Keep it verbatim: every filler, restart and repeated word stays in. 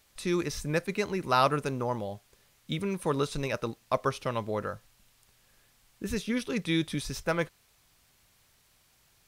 two is significantly louder than normal, even for listening at the upper sternal border. This is usually due to systemic